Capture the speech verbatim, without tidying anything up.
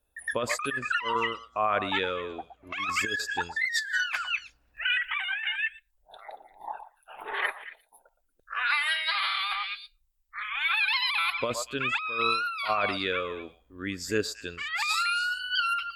Bustin' Fur Audio Resistance. Bustin' Fur Audio Resistance.